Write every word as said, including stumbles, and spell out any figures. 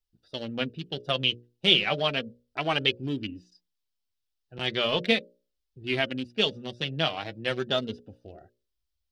So when, when people tell me, hey, I want to I want to make movies, and I go, okay, do you have any skills? And they'll say, no, I have never done this before.